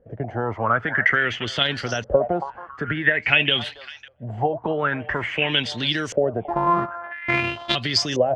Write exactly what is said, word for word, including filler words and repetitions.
the Contreras one. I think Contreras was signed for that purpose, to be that kind of vocal and performance leader for the team. Obviously, last